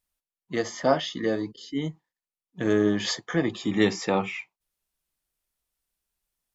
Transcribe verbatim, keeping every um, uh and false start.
Et S C H, il est avec qui? Euh, je sais plus avec qui il est S C H.